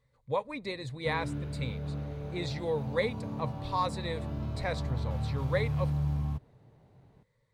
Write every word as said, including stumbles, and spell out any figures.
What we did is we asked the teams, is your rate of positive test results, your rate of